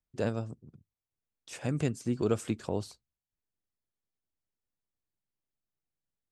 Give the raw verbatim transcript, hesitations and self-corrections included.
einfach Champions League oder fliegt raus.